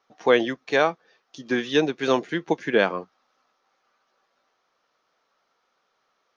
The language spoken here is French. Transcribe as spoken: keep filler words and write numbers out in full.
.yuka qui devient de plus en plus populaire.